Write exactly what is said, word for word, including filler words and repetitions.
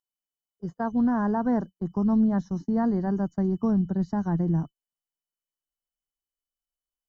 Ezaguna, halaber, ekonomia sozial eraldatzaileko enpresa garela.